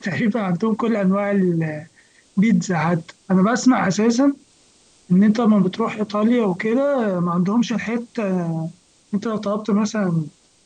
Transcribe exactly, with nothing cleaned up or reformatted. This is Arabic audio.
تقريبا عندهم كل انواع البيتزا. حتى انا بسمع اساسا ان انت لما بتروح ايطاليا وكده ما عندهمش الحته، انت لو طلبت مثلا